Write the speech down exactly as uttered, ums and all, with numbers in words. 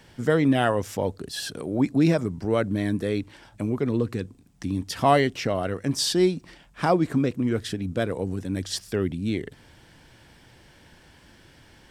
Very narrow focus. We, we have a broad mandate, and we're going to look at the entire charter and see how we can make New York City better over the next thirty years.